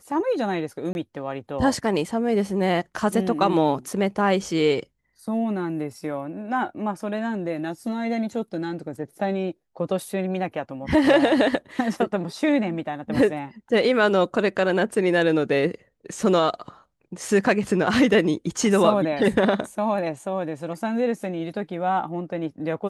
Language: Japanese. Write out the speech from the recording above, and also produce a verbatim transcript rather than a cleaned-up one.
寒いじゃないですか、海って割と。確かに寒いですね。う風とかもんうん。冷たいし。そうなんですよ。な、まあそれなんで、夏の間にちょっとなんとか絶対に今年中に見なきゃと思って、ちょっともう執念みたいになってますね。じゃあ今のこれから夏になるので、その数ヶ月の間に一度はみそうです。たいな。そうです。そうです。ロサンゼルスにいるときは、本当に旅行